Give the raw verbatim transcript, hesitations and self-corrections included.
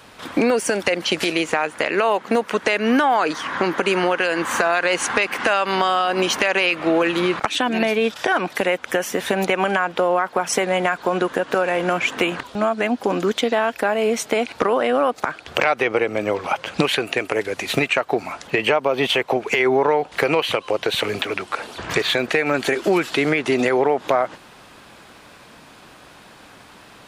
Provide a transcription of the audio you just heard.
Nu suntem civilizați deloc, nu putem noi, în primul rând, să respectăm uh, niște reguli. Așa merităm, cred că să fim de mâna a doua cu asemenea conducători ai noștri. Nu avem conducerea care este pro-Europa. Prea devreme ne-au luat. Nu suntem pregătiți, nici acum. Degeaba zice cu euro că nu o să poate să-l introducă. Deci suntem între ultimii din Europa.